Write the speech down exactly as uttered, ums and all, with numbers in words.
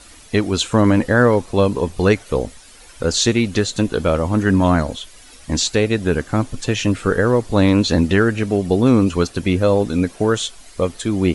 It was from an Aero Club of Blakeville, a city distant about a hundred miles, and stated that a competition for aeroplanes and dirigible balloons was to be held in the course of two weeks.